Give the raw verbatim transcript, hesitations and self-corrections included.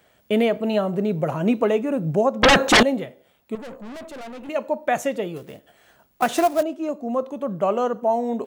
इन्हें अपनी आमदनी बढ़ानी पड़ेगी और एक बहुत बड़ा चैलेंज है, क्योंकि हुकूमत चलाने के लिए आपको पैसे चाहिए होते हैं। अशरफ गनी की हुकूमत को तो डॉलर, पाउंड